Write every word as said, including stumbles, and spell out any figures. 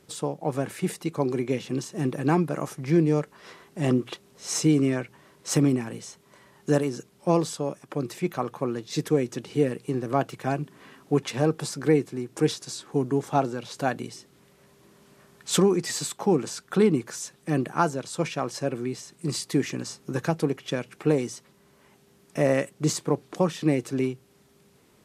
So over fifty congregations and a number of junior and senior seminaries. There is also a pontifical college situated here in the Vatican, which helps greatly priests who do further studies. Through its schools, clinics, and other social service institutions, the Catholic Church plays a disproportionately